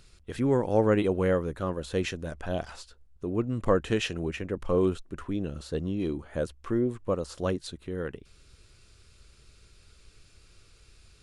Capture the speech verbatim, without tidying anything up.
If you were already aware of the conversation that passed, the wooden partition which interposed between us and you has proved but a slight security.